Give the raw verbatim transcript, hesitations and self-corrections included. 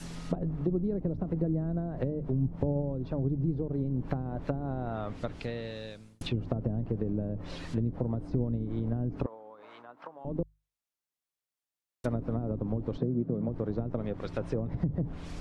Ma devo dire che la stampa italiana è un po', diciamo così, disorientata, perché ci sono state anche del, delle informazioni in altro, in altro modo. L'Internazionale ha dato molto seguito e molto risalto alla mia prestazione.